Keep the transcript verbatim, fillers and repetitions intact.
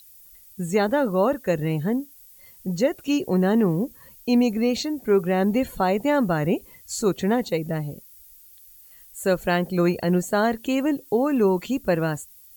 ਜ਼ਿਆਦਾ ਗੌਰ ਕਰ ਰਹੇ ਹਨ, ਜਦ ਕਿ ਉਹਨਾਂ ਨੂੰ ਇਮੀਗ੍ਰੇਸ਼ਨ ਪ੍ਰੋਗਰਾਮ ਦੇ ਫਾਇਦਿਆਂ ਬਾਰੇ ਸੋਚਣਾ ਚਾਹੀਦਾ ਹੈ। ਸਰ ਫਰੈਂਕ ਲੋਈ ਅਨੁਸਾਰ ਕੇਵਲ ਉਹ ਲੋਕ ਹੀ ਪ੍ਰਵਾਸ